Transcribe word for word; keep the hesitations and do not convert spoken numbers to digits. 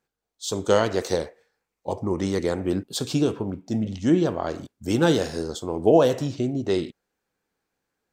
som gør, at jeg kan opnå det, jeg gerne vil. Så kigger jeg på mit, det miljø, jeg var i, venner, jeg havde og sådan noget. Hvor er de henne i dag?